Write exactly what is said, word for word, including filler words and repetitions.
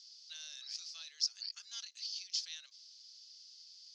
and right. Foo Fighters. I, right. I'm not a huge fan of